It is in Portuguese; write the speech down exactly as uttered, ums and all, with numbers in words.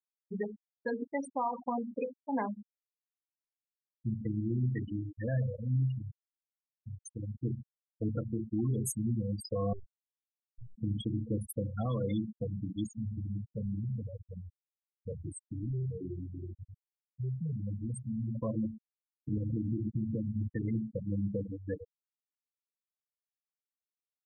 tanto pessoal quanto profissional. Entendi, entendi. É, realmente, bastante, tanta cultura, assim, não só no sentido profissional, aí, como tu disse, no sentido também, da pesquisa, e, mas isso, de uma forma, eu acredito que é diferente também, muitas vezes.